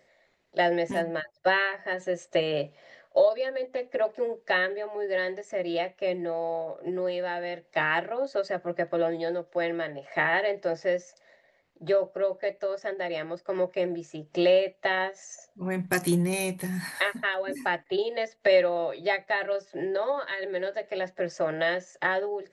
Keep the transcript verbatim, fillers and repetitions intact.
Las mesas Mm. más bajas, este, obviamente creo que un cambio muy grande sería que no no iba a haber carros, o sea, porque, pues, los niños no pueden manejar, entonces, yo creo que todos andaríamos como que en bicicletas. O en patineta. Ajá, o en patines, pero ya carros no, al menos de que las personas adul